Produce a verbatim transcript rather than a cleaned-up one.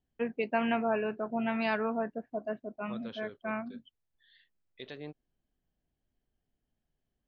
পেতাম না ভালো, তখন আমি আরো হয়তো হতাশ হতাম। হতাশ এটা হয়ে একটা পড়তে। এটা কিন্তু